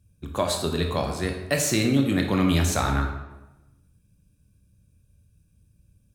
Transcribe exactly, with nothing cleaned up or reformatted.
Il costo delle cose è segno di un'economia sana.